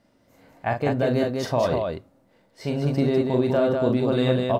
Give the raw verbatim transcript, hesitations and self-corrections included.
একের দাগে ছয়। সিন্ধু তীরের কবিতার কবি হলেন